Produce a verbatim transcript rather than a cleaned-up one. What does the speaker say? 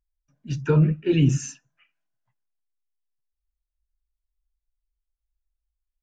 Easton Ellis.